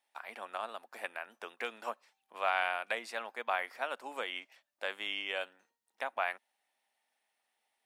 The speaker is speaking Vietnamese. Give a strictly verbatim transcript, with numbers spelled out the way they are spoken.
Phải đâu, nó là một cái hình ảnh tượng trưng thôi. Và đây sẽ là một cái bài khá là thú vị, tại vì uh, các bạn